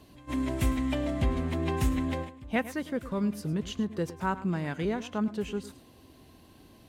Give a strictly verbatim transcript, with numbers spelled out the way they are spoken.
Herzlich willkommen zum Mitschnitt des Papenmeier Reha Stammtisches